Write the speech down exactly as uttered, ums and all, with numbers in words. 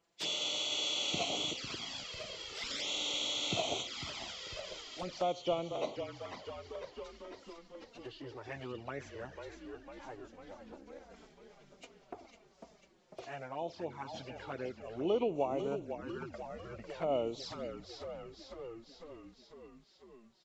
Once that's done, just use my handy little knife here. And it also has to be cut out a little wider because